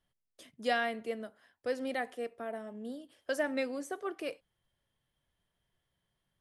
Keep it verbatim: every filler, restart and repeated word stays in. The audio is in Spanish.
Ya entiendo. Pues mira que para mí, o sea, me gusta porque